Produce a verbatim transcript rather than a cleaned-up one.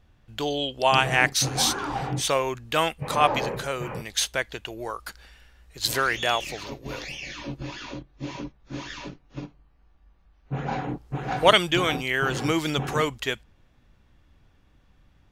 dual y-axis. So don't copy the code and expect it to work. It's very doubtful that it will. What I'm doing here is moving the probe tip